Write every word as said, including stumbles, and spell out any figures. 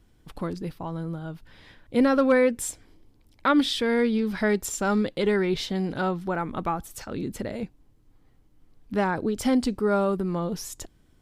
of course, they fall in love. In other words, I'm sure you've heard some iteration of what I'm about to tell you today. That we tend to grow the most